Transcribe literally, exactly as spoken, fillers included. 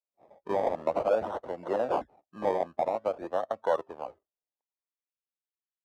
Les ambaixades estrangeres no van parar d'arribar a Còrdova.